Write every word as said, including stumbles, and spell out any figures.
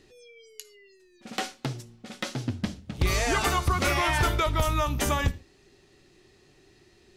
Yeah, you know, them alongside.